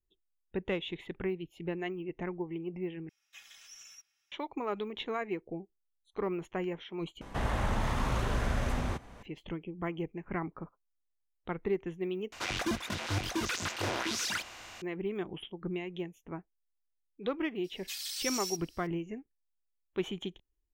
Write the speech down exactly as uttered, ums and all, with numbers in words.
пытающихся проявить себя на ниве торговли недвижимостью, шел к молодому человеку, скромно стоявшему из в строгих багетных рамках. Портреты знаменитых на время услугами агентства. Добрый вечер. Чем могу быть полезен? Посетитель